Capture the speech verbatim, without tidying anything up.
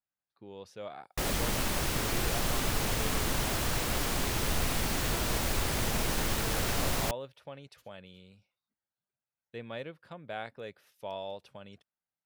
Cool. So I, all of twenty twenty, they might have come back like fall twenty